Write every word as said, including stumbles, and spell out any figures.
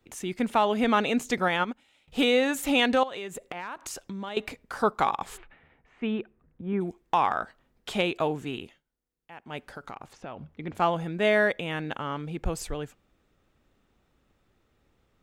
So you can follow him on Instagram. His handle is at Mike Curkov, C U R K O V, at Mike Curkov. So you can follow him there, and um, he posts really